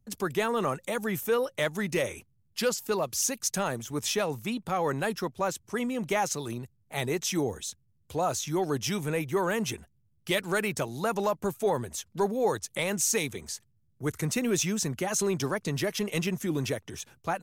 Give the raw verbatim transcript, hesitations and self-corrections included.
per gallon on every fill every day. Just fill up six times with Shell V-Power Nitro Plus Premium Gasoline and it's yours. Plus, you'll rejuvenate your engine. Get ready to level up performance, rewards, and savings. With continuous use in gasoline direct injection engine fuel injectors, Platinum